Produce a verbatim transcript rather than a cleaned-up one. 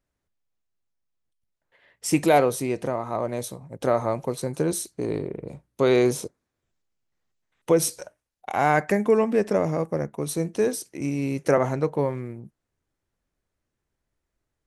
Sí, claro, sí, he trabajado en eso. He trabajado en call centers. Eh, pues, pues acá en Colombia he trabajado para call centers y trabajando con